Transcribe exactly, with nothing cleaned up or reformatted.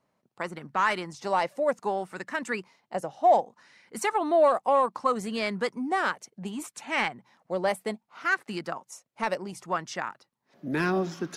President Biden's July fourth goal for the country as a whole. Several more are closing in, but not these ten, where less than half the adults have at least one shot. Now's the